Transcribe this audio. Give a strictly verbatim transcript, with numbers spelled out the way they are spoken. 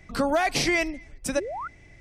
Correction to the